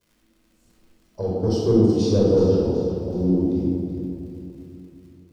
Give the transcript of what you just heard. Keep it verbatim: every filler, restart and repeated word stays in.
El cost per oficial dels jocs, el logotip.